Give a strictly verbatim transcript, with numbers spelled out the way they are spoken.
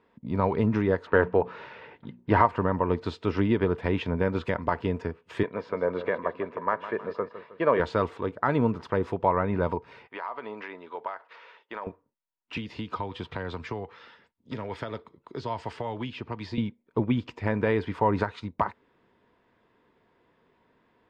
you know, injury expert, but you have to remember, like, there's, there's rehabilitation, and then there's getting back into fitness, and then there's getting back into match fitness, and you know yourself, like anyone that's played football at any level, if you have an injury and you go back, you know, G T coaches, players, I'm sure, you know, a fella is off for four weeks, you probably see a week, ten days before he's actually back